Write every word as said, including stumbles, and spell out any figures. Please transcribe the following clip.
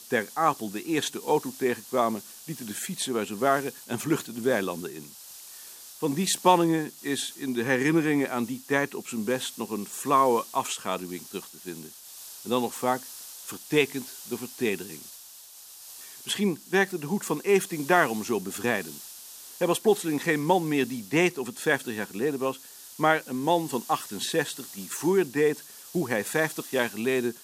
Ter Apel de eerste auto tegenkwamen, lieten de fietsen waar ze waren en vluchtten de weilanden in. Van die spanningen is in de herinneringen aan die tijd op zijn best nog een flauwe afschaduwing terug te vinden. En dan nog vaak vertekend door vertedering. Misschien werkte de hoed van Eefting daarom zo bevrijdend. Hij was plotseling geen man meer die deed of het vijftig jaar geleden was, maar een man van achtenzestig die voordeed hoe hij vijftig jaar geleden